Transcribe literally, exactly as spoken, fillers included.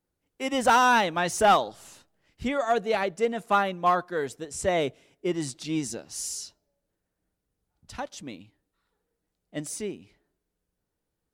It is I, myself. Here are the identifying markers that say, it is Jesus. Touch me and see.